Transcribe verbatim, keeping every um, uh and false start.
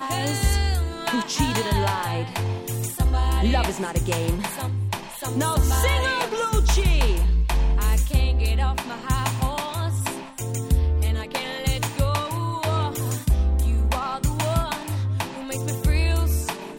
who cheated and lied. Love is not a game. Now sing on, Blue Cheese. I can't get off my high horse, and I can't let go. You are the one who makes me feel so